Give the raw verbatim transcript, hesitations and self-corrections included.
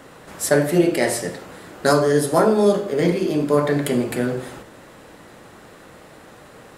sulfuric acid. Now there is one more very important chemical